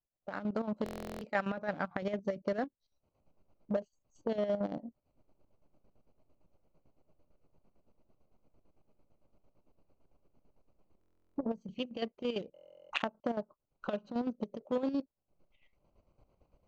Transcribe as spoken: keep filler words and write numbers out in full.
عندهم في البيت عامة أو حاجات زي كده. بس آه، بس في بجد حتى كرتون بتكون